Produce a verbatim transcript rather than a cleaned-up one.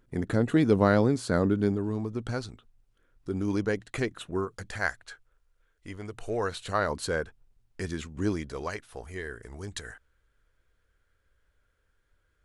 In the country, the violins sounded in the room of the peasant. The newly baked cakes were attacked. Even the poorest child said, "It is really delightful here in winter."